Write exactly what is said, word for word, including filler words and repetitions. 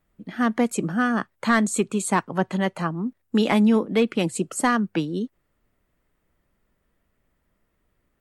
ห้าแปดสิบห้าท่านสิทธิศักดิ์วัฒนธรรมมีอายุได้เพียงสิบสามปี